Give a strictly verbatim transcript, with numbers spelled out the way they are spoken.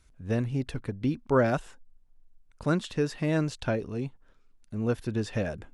Then he took a deep breath, clenched his hands tightly, and lifted his head.